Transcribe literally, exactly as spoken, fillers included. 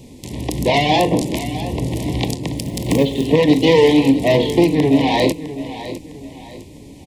that Mister Freddie Deering, as speaker tonight,